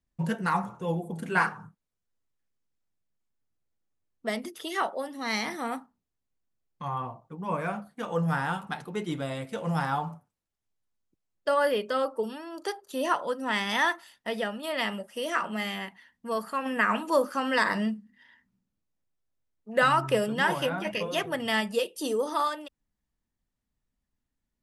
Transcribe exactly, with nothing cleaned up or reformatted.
Không thích nóng, tôi cũng không thích lạnh. Bạn thích khí hậu ôn hòa á hả? Ờ, đúng rồi á, khí hậu ôn hòa á, bạn có biết gì về khí hậu ôn hòa không? Tôi thì tôi cũng thích khí hậu ôn hòa á, là giống như là một khí hậu mà vừa không nóng vừa không lạnh. Ừ, Đó kiểu đúng nó rồi khiến cho á, cảm giác tôi mình à, dễ chịu hơn.